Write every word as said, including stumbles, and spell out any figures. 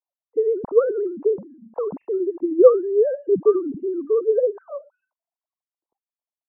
Eventualmente, Townshend decidió olvidarse por un tiempo de Lighthouse.